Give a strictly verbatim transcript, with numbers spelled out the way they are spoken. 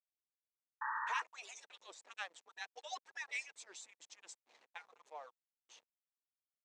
How do we handle those times when that ultimate answer seems just out of our reach?